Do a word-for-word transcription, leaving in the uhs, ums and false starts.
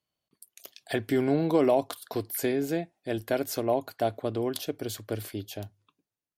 È il più lungo loch scozzese e il terzo loch d'acqua dolce per superficie.